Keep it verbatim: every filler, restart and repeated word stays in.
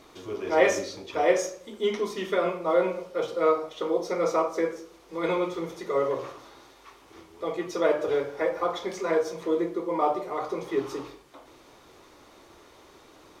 Preis, Preis inklusive einen neuen äh, Schamotzenersatz jetzt neunhundertfünfzig Euro. Dann gibt es eine weitere Hackschnitzelheizung, Fröhlich Turbomatic achtundvierzig.